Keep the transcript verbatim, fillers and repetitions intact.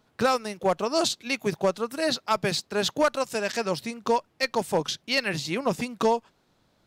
Cloudnine cuatro dos, Liquid cuatro tres, Apes tres cuatro, C D G dos cinco, EcoFox y Energy uno cinco,